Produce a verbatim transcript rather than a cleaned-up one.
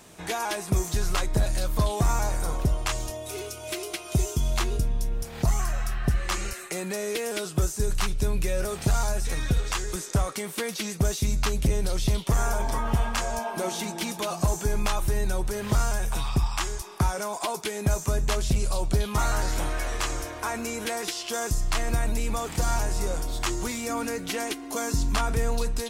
Guys move just like the F O I. Uh. In their ears, but still keep them ghetto ties. Uh. Was talking Frenchies, but she thinking Ocean Prime. Uh. No, she keep a open mouth and open mind. Uh. I don't open up a door, she open mine. Uh. I need less stress and I need more thighs, yeah. We on a jet quest, mobbing with the